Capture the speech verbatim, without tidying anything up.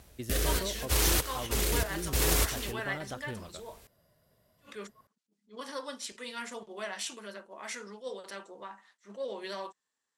이제 also observe how quickly 产权帮他打开嘛个。比如说，你问他的问题不应该说我未来是不是在国外，而是如果我在国外，如果我遇到